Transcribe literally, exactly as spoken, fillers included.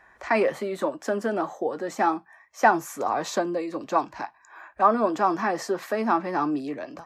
它也是一种真正的活着向向死而生的一种状态，然后那种状态是非常非常迷人的。